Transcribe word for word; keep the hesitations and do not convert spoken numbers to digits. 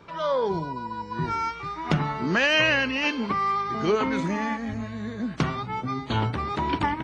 Hello, man in the club is here.